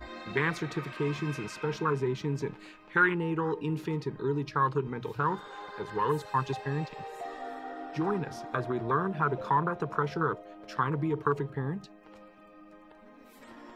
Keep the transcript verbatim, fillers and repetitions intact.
advanced certifications and specializations in perinatal, infant, and early childhood mental health, as well as conscious parenting. Join us as we learn how to combat the pressure of trying to be a perfect parent,